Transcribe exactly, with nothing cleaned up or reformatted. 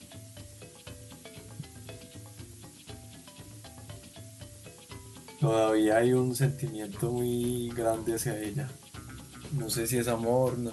Todavía hay un sentimiento muy grande hacia ella. No sé si es amor, no